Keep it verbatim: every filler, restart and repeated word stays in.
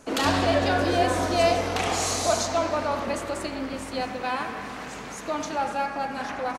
Na treťom mieste s počtom bodov dvestosedemdesiatdva skončila základná škola